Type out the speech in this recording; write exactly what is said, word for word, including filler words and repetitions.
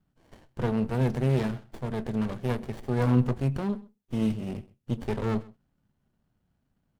preguntas de trivia sobre tecnología que he estudiado un poquito y, y quiero